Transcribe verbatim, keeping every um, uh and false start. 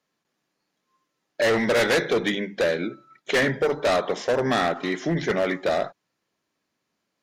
È un brevetto di Intel che ha importato formati e funzionalità